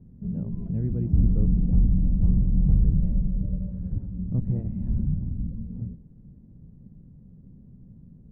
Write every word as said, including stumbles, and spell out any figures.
You know, can everybody see both of them? Yes, they can. Okay.